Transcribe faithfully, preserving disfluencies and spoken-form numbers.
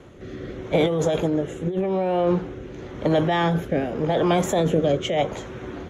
And it was like in the living room, in the bathroom. Like my son's room, I checked.